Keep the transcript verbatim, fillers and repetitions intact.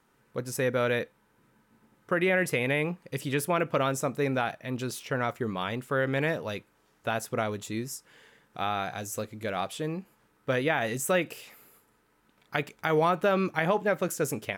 what to say about it. Pretty entertaining. If you just want to put on something that and just turn off your mind for a minute, like that's what I would choose uh, as like a good option. But yeah, it's like I, I want them. I hope Netflix doesn't cancel.